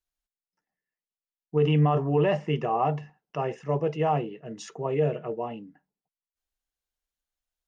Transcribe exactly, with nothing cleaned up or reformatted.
Wedi marwolaeth ei dad, daeth Robert Iau yn sgweier y wain.